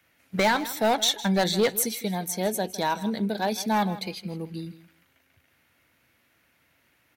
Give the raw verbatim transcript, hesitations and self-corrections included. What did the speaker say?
Bernd Förtsch engagiert sich finanziell seit Jahren im Bereich Nanotechnologie.